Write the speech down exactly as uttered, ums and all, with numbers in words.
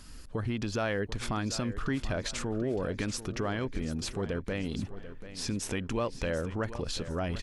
where he desired to find some pretext for war against the Dryopians for their bane, since they dwelt there reckless of right.